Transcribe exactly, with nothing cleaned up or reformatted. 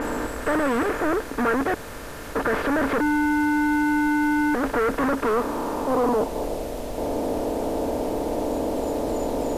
తన year phone మంట customer కోతులతో